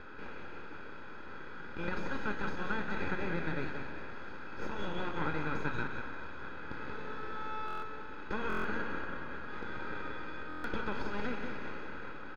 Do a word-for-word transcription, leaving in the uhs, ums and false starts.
هي صفة صلاة الحبيب النبي صلى الله عليه وسلم. تفصيلي